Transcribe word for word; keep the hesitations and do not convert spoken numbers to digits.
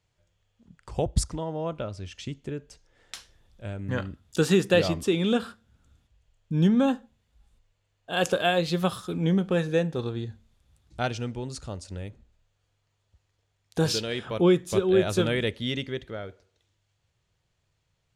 hops genommen worden, also ist gescheitert. Ähm, ja. Das heisst, der ja. ist jetzt eigentlich nicht mehr, also er ist einfach nicht mehr Präsident, oder wie? Er ist nicht mehr Bundeskanzler, nein. Das, also, eine neue Part- oh jetzt, oh jetzt, also eine neue Regierung wird gewählt.